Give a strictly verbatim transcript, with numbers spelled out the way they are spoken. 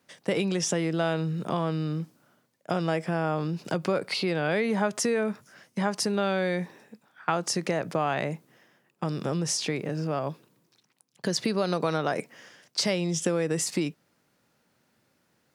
the English that you learn on on like um, a book. You know, you have to you have to know how to get by on on the street as well, because people are not gonna like change the way they speak.